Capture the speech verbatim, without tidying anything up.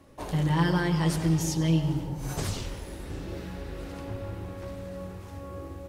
An ally has been slain.